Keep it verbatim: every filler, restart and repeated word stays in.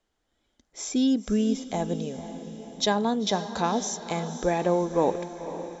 Sea Breeze Avenue Jalan Janggus and Braddell Road